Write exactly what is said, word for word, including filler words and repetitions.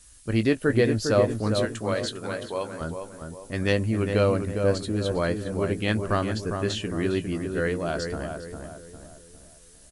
But he did forget, he did himself, forget himself once or twice within a twelve-month, and then he would go and confess to his wife and would again promise that this should really be the very last time.